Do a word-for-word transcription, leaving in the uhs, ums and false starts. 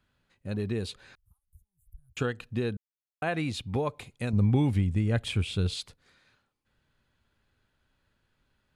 And it is. Patrick, did Laddie's book and the movie, The Exorcist,